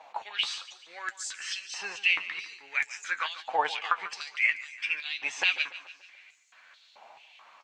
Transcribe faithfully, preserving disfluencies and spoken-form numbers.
Course awards since his debut at the golf course Architect in nineteen ninety-seven.